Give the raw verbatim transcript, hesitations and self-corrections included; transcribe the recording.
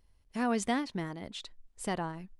"How is that managed?" said I.